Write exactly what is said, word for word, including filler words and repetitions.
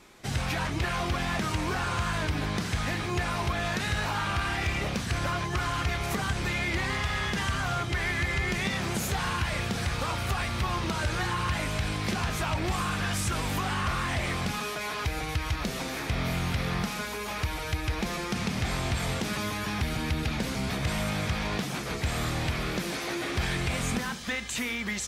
Got nowhere to run and nowhere to hide. I'm running from the enemy inside. I'll fight for my life, cause I wanna survive. It's not the T V